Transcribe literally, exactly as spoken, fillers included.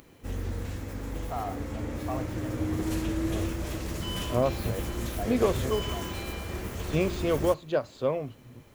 Tá, fala aqui, né? Nossa. Amigos, eu... sim, sim, eu gosto de ação.